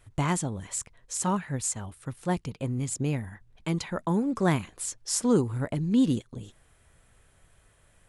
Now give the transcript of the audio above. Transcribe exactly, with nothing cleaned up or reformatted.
Basilisk saw herself reflected in this mirror, and her own glance slew her immediately.